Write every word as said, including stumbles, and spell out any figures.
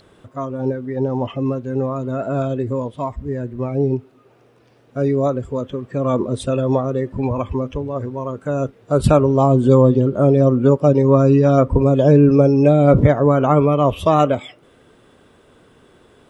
على نبينا محمد وعلى آله وصحبه أجمعين. أيها الإخوة الكرام، السلام عليكم ورحمة الله وبركاته. أسأل الله عز وجل أن يرزقني وإياكم العلم النافع والعمل الصالح.